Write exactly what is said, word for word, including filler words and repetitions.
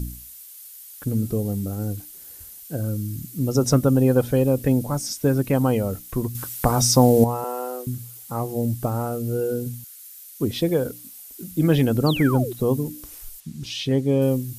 que não me estou a lembrar. Um, mas a de Santa Maria da Feira tenho quase certeza que é a maior, porque passam lá à vontade. Ui, chega. Imagina, durante o evento todo chega